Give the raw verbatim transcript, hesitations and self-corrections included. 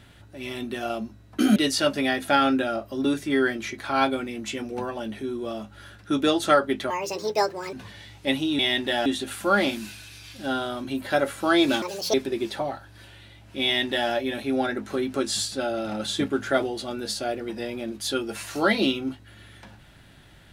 And um, did something. I found uh, a luthier in Chicago named Jim Worland who uh, who builds harp guitars, and he built one. And he and uh, used a frame. Um, he cut a frame out in the shape of the guitar, and uh, you know he wanted to put he puts uh, super trebles on this side, and everything, and so the frame